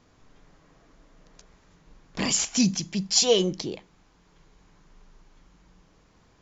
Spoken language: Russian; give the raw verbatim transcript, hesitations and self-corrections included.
простите печеньки